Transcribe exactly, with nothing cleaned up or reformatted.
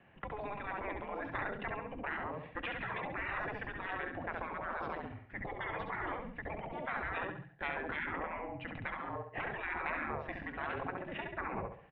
Eu tô usando aqui na linha doze, cara, que é muito bravo. Eu tive que aumentar a sensibilidade dele, porque essa modulação ficou menos bravo, ficou um pouco parada. É, o carro, tive que dar uma regulada na sensibilidade, eu tava aqui de jeitão.